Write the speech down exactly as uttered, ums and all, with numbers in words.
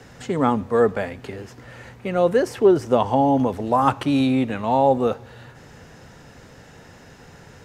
especially around Burbank, is, you know, this was the home of Lockheed and all the